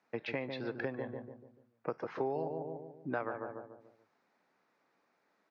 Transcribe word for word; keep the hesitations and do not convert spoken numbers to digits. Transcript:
may change his opinion, but the fool never.